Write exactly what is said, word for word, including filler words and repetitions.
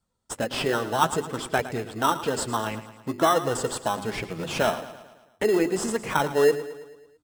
that share lots of perspectives, not just mine, regardless of sponsorship of the show. Anyway, this is a category of